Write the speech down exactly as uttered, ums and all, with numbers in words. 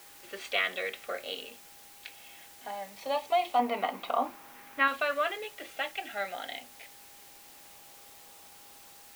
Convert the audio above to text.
the standard for A. Um, so that's my fundamental. Now if I want to make the second harmonic,